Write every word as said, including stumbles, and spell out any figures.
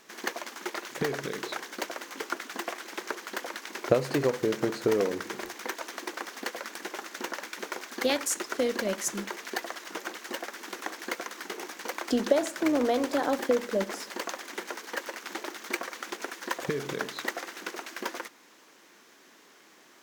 Felix. Lass dich auf Felix hören. Jetzt Filplexen. Die besten Momente auf Filplex. Filplex.